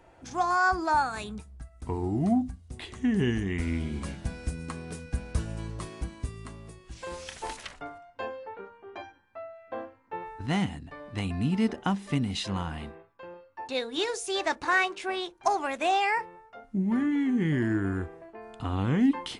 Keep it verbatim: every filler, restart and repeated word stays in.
Draw a line. Okay. Then they needed a finish line. Do you see the pine tree over there? Where? I